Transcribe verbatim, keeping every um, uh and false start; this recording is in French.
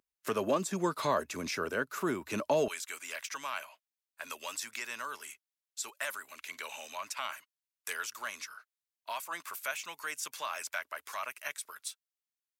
For the ones who work hard to ensure their crew can always go the extra mile, and the ones who get in early so everyone can go home on time, there's Grainger, offering professional-grade supplies backed by product experts